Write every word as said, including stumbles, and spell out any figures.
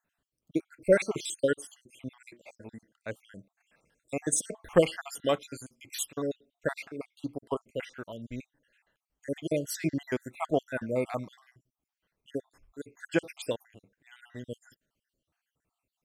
it actually starts with community level, I think. And it's not pressure as much as it's external pressure, like people put pressure on me. And again, see me as a couple man, right? I'm, you know, project yourself. You know what I mean? Like,